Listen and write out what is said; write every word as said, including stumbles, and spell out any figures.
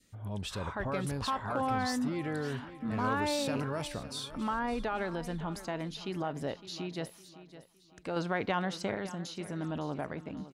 Homestead Harkins Apartments, Popcorn, Harkins Theater, and my, over seven restaurants. My daughter lives in Homestead and she loves it. She just goes right down her stairs and she's in the middle of everything.